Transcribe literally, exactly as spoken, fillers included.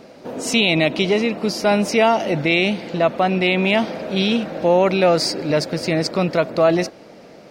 Sí, en aquella circunstancia de la pandemia y por los, las cuestiones contractuales